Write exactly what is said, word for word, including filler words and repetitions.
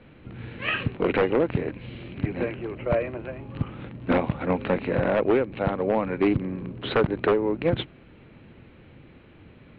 We'll take a look at it. You think you'll try anything? No, I don't think. Uh, we haven't found a one that even said that they were against